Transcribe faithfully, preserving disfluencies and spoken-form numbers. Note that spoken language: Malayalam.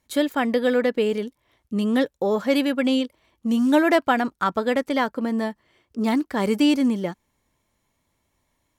മ്യൂച്വൽ ഫണ്ടുകളുടെ പേരിൽ നിങ്ങൾ ഓഹരി വിപണിയിൽ നിങ്ങളുടെ പണം അപകടത്തിലാക്കുമെന്ന് ഞാൻ കരുതിയിരുന്നില്ല.